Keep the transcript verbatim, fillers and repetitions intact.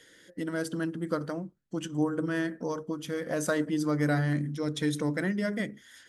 investment भी करता हूँ कुछ गोल्ड में, और कुछ एस आई पीज वगैरह हैं जो अच्छे स्टॉक हैं इंडिया के,